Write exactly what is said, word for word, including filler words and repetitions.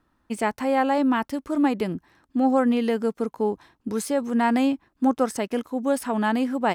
जाथायालाय माथो फोरमायदों महरनि लोगोफोरखौ बुसे बुनानै मटर साइखेलखौबो सावनानै होबाय.